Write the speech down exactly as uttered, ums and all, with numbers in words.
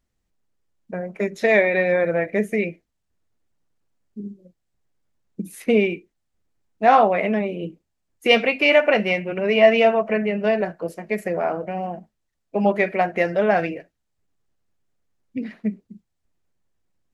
Ay, qué chévere, de verdad que sí. Sí. No, bueno, y siempre hay que ir aprendiendo. Uno día a día va aprendiendo de las cosas que se va uno como que planteando en la vida.